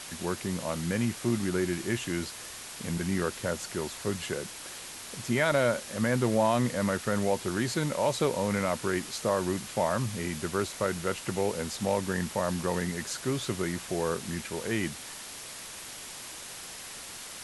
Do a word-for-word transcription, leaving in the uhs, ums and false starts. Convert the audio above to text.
working on many food-related issues in the New York Catskills Foodshed. Tiana, Amanda Wong, and my friend Walter Reeson also own and operate Star Root Farm, a diversified vegetable and small grain farm growing exclusively for mutual aid.